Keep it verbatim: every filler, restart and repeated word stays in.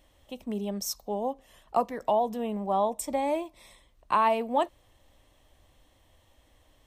Psychic Medium School. I hope you're all doing well today. I want